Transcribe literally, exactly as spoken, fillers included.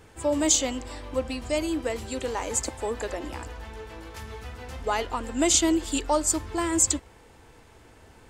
formation would be very well utilized for Gaganyaan. While on the mission, he also plans to